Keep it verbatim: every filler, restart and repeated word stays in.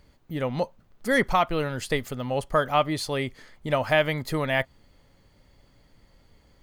you know, mo- very popular in our state for the most part. Obviously, you know, having to enact